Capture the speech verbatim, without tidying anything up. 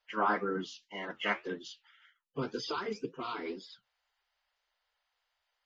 drivers and objectives. But the size of the prize